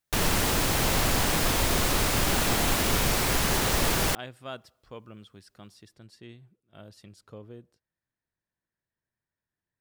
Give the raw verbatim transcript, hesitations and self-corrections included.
I've had problems with consistency uh, since COVID.